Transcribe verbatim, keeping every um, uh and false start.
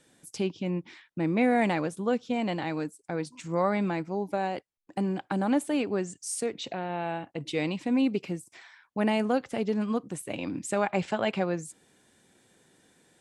taking my mirror and I was looking and I was I was drawing my vulva. And, and honestly, it was such a, a journey for me because when I looked, I didn't look the same. So I felt like I was